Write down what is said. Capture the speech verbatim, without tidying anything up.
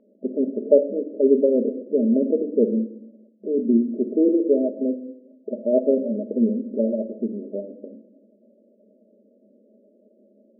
because the customers pay the bandit. Their mental decision would be gratuitous rationalness to offer an opinion, their opposition is rational.